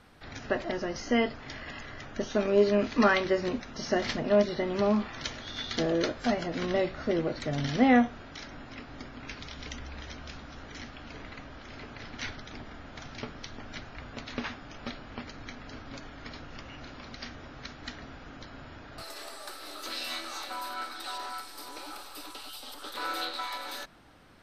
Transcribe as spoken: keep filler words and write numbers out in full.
But as I said, for some reason mine doesn't decide to make noises anymore, so I have no clue what's going on there.